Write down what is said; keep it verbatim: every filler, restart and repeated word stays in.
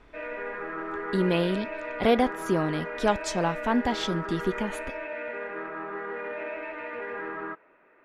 Email redazione chiocciola fantascientificast